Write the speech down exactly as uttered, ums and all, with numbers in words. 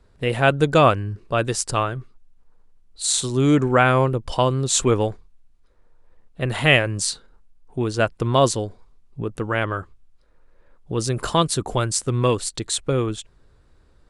They had the gun, by this time, slewed round upon the swivel, and Hans, who was at the muzzle with the rammer, was in consequence the most exposed.